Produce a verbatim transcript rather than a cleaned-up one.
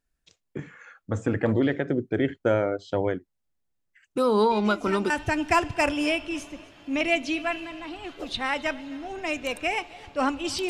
بس اللي كان بيقول لي كاتب التاريخ ده الشوالي. يوه मैं कुल्लों संकल्प कर लिए कि मेरे जीवन में नहीं कुछ है, जब मुंह नहीं देखे तो हम इसी